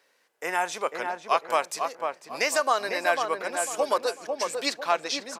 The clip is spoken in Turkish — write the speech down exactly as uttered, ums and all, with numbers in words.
Enerji Bakanı, Enerji Bakanı AK Partili, AK Partili ne zamanın Enerji Bakanı? Soma'da üç yüz bir kardeşimiz